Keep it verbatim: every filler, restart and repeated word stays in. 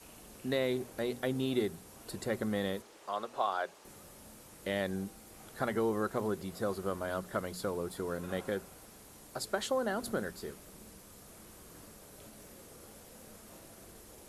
Nay, I, I needed to take a minute on the pod and kind of go over a couple of details about my upcoming solo tour and make a, a special announcement or two.